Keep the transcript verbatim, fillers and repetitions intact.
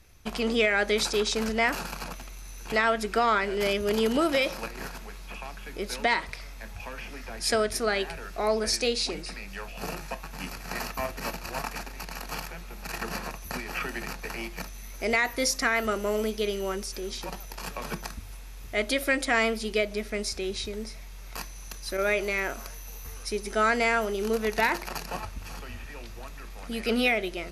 You can hear other stations now. Now it's gone, and then when you move it, it's back. So it's like all the stations. And at this time, I'm only getting one station. At different times, you get different stations. So right now, see, it's gone now. When you move it back, you can hear it again.